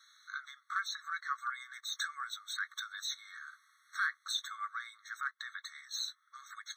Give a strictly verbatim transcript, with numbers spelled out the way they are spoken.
An impressive recovery in its tourism sector this year, thanks to a range of activities, of which